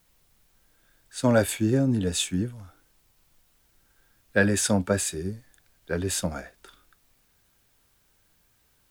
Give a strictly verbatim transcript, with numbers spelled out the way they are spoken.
sans la fuir ni la suivre, la laissant passer, la laissant être.